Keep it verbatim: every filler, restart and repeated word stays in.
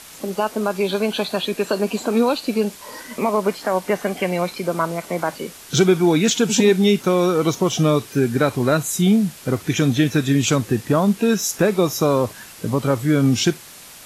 Za tym bardziej, że większość naszych piosenek jest o miłości, więc mogą być to piosenki o miłości do mamy jak najbardziej. Żeby było jeszcze przyjemniej, to rozpocznę od gratulacji. Rok tysiąc dziewięćset dziewięćdziesiąty piąty. Z tego, co potrafiłem szybko